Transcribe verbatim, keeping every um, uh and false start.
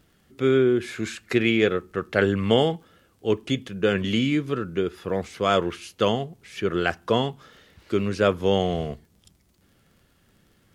Je peux souscrire totalement au titre d'un livre de François Roustan sur Lacan que nous avons